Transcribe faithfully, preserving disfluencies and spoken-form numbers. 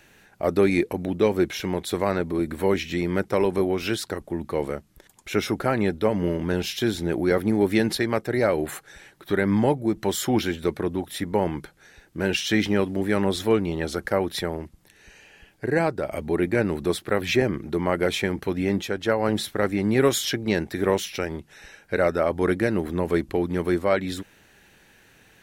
a do jej obudowy przymocowane były gwoździe i metalowe łożyska kulkowe. Przeszukanie domu mężczyzny ujawniło więcej materiałów, które mogły posłużyć do produkcji bomb. Mężczyźnie odmówiono zwolnienia za kaucją. Rada Aborygenów do spraw ziem domaga się podjęcia działań w sprawie nierozstrzygniętych roszczeń. Rada Aborygenów Nowej Południowej Walii